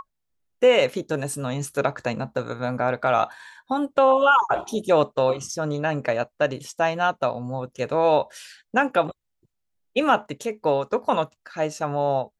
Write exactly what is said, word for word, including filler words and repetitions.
で、フィットネスのインストラクターになった部分があるから、本当は企業と一緒に何かやったりしたいなとは思うけど、なんかもう今って結構どこの会社も